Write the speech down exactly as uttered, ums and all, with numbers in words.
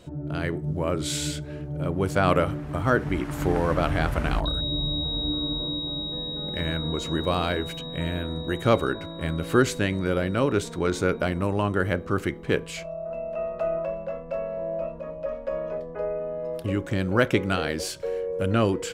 I was uh, without a, a heartbeat for about half an hour and was revived and recovered. And the first thing that I noticed was that I no longer had perfect pitch. You can recognize a note